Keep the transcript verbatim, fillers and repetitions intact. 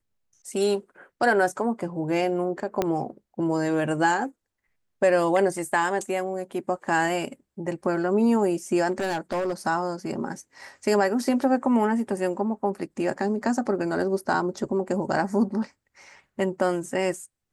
Sí, bueno, no es como que jugué nunca como, como de verdad, pero bueno, sí estaba metida en un equipo acá de, del pueblo mío y sí iba a entrenar todos los sábados y demás. Sin embargo, siempre fue como una situación como conflictiva acá en mi casa porque no les gustaba mucho como que jugar a fútbol. Entonces,